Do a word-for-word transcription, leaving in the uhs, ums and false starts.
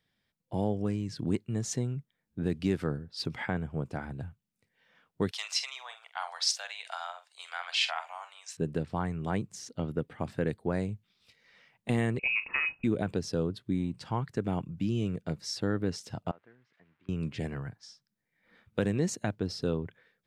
always witnessing the giver subhanahu wa ta'ala. We're continuing our study of Imam al-Sha'rani's The Divine Lights of the Prophetic Way. And in a few episodes, we talked about being of service to others and being generous. But in this episode,